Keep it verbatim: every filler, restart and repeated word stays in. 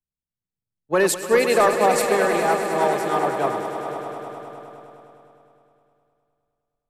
What has created our prosperity, after all, is not our government.